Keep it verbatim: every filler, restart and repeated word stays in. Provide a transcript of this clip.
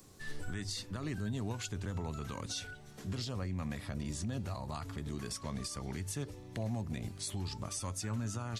Već da li je do nje uopšte trebalo da dođe? Država ima mehanizme da ovakve ljude skloni sa ulice, pomogne im služba socijalne zaštite